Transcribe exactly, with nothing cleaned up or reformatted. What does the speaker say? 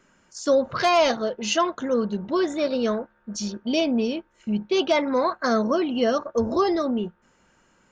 Son frère Jean-Claude Bozérian, dit l'Aîné, fut également un relieur renommé.